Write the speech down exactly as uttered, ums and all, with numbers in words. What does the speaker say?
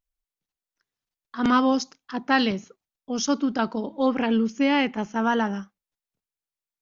Hamabost atalez osotutako obra luzea eta zabala da.